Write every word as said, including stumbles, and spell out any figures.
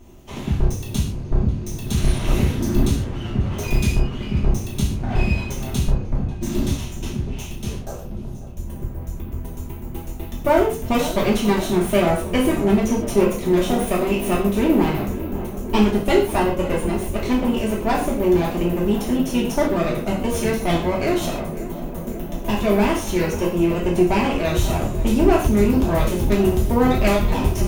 Boeing's push for international sales isn't limited to its commercial seven eighty-seven Dreamliner. On the defense side of the business, the company is aggressively marketing the V twenty-two Tiltrotor at this year's Farnborough Air Show. After last year's debut at the Dubai Air Show, the U S Marine Corps is bringing four aircraft to